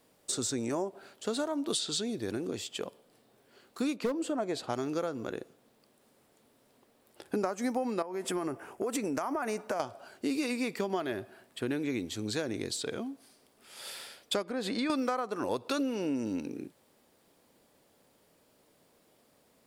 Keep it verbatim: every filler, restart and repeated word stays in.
스승이요, 저 사람도 스승이 되는 것이죠. 그게 겸손하게 사는 거란 말이에요. 나중에 보면 나오겠지만 오직 나만 있다. 이게 이게 교만의 전형적인 증세 아니겠어요? 자, 그래서 이웃 나라들은 어떤